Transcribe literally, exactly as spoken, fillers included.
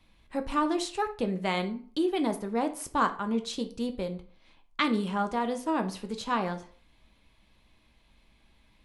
Her pallor struck him then, even as the red spot on her cheek deepened, and he held out his arms for the child.